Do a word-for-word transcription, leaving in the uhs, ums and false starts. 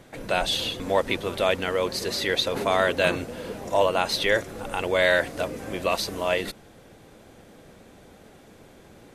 That more people have died in our roads this year so far than all of last year, and aware that we've lost some lives.